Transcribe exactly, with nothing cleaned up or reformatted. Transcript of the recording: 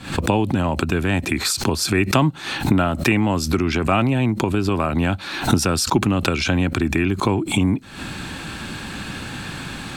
Popoldne ob devetih s posvetom na temo združevanja in povezovanja za skupno trženje pridelkov in